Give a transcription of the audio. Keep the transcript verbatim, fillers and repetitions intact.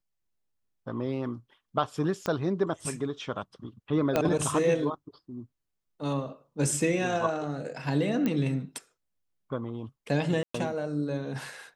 تمام، بس لسه الهند ما بس اتسجلتش رسمي، هي ما اه زالت بس لحد هي ال... دلوقتي الصين. اه بس هي بالظبط. حاليا الهند. تمام. طب احنا نمشي على ال